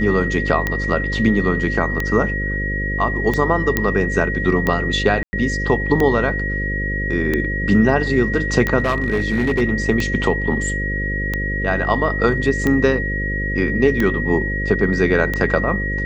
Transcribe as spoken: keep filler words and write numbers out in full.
yıl önceki anlatılar, iki bin yıl önceki anlatılar. Abi o zaman da buna benzer bir durum varmış. Yani biz toplum olarak e, binlerce yıldır tek adam rejimini benimsemiş bir toplumuz. Yani ama öncesinde e, ne diyordu bu tepemize gelen tek adam?